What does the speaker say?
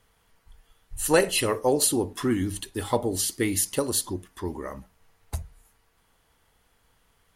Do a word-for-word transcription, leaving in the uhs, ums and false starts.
Fletcher also approved the Hubble Space Telescope program.